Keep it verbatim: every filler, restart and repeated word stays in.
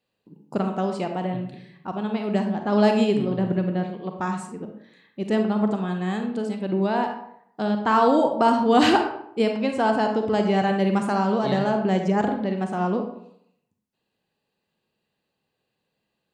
kurang tahu siapa dan apa namanya udah nggak tahu lagi gitu loh, udah benar-benar lepas gitu. Itu yang pertama pertemanan. Terus yang kedua uh, tahu bahwa ya mungkin salah satu pelajaran dari masa lalu yeah. adalah belajar dari masa lalu.